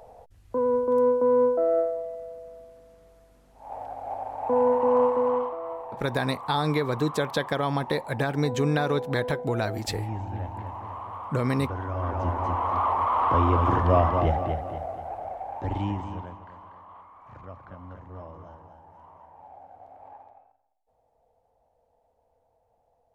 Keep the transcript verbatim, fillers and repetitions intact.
પ્રધાને આ અંગે વધુ ચર્ચા કરવા માટે અઢારમી જૂનના રોજ બેઠક બોલાવી છે. ડોમિનિક